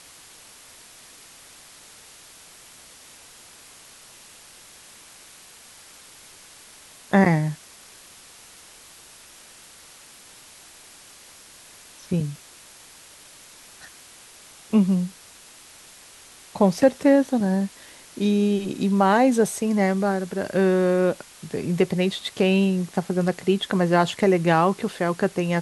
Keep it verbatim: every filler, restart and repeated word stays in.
É, sim. Uhum. Com certeza, né? E, e mais assim, né, Bárbara? ãh, de- independente de quem está fazendo a crítica, mas eu acho que é legal que o Felca tenha